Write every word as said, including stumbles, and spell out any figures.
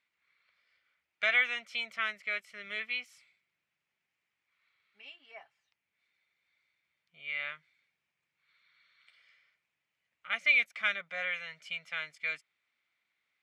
Better than Teen Titans Go to the Movies? Me, yes. Yeah. I think it's kind of better than Teen Titans Go